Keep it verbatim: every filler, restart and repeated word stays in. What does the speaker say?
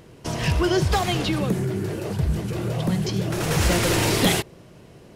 With a stunning duo. twenty-seven seconds.